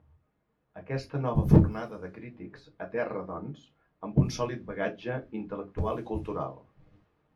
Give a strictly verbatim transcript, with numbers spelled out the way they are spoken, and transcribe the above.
Aquesta nova fornada de crítics aterra, doncs, amb un sòlid bagatge intel·lectual i cultural.